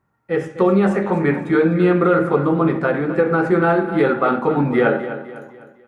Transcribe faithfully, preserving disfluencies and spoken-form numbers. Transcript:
Estonia se convirtió en miembro del Fondo Monetario Internacional y el Banco Mundial.